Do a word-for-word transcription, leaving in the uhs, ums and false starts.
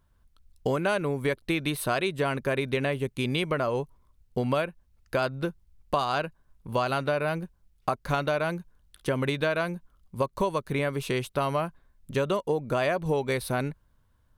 ਉਨ੍ਹਾਂ ਨੂੰ ਵਿਅਕਤੀ ਦੀ ਸਾਰੀ ਜਾਣਕਾਰੀ ਦੇਣਾ ਯਕੀਨੀ ਬਣਾਓ ਉਮਰ, ਕੱਦ, ਭਾਰ, ਵਾਲਾਂ ਦਾ ਰੰਗ, ਅੱਖਾਂ ਦਾ ਰੰਗ, ਚਮੜੀ ਦਾ ਰੰਗ, ਵੱਖੋ ਵੱਖਰੀਆਂ ਵਿਸ਼ੇਸ਼ਤਾਵਾਂ ਜਦੋਂ ਉਹ ਗਾਇਬ ਹੋ ਗਏ ਸਨ।